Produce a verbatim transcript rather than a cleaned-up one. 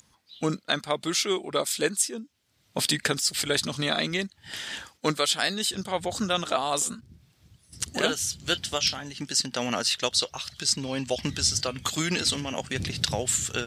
und ein paar Büsche oder Pflänzchen. Auf die kannst du vielleicht noch näher eingehen. Und wahrscheinlich in ein paar Wochen dann Rasen. Oder? Ja, das wird wahrscheinlich ein bisschen dauern. Also ich glaube so acht bis neun Wochen, bis es dann grün ist und man auch wirklich drauf äh,